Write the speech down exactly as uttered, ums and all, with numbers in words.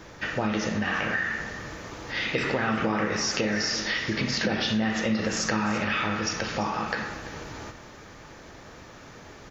Why does it matter? If groundwater is scarce, you can stretch nets into the sky and harvest the fog.